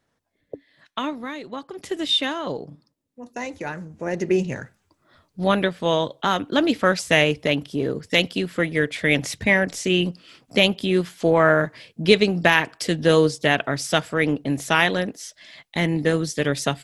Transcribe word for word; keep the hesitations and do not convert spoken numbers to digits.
All right. Welcome to the show. Well, thank you. I'm glad to be here. Wonderful. Um, let me first say thank you. Thank you for your transparency. Thank you for giving back to those that are suffering in silence and those that are suffering